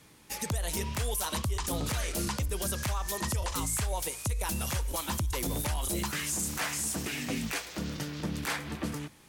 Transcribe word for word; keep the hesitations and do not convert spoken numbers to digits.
You better hit bulls out, a kid don't play. If there was a problem, yo, I'll solve it. Check out the hook while my D J revolves it.